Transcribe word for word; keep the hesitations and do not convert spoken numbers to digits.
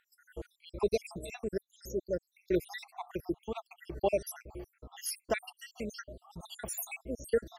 Eu defendo que o prefeito da prefeitura que pode citar que cem por cento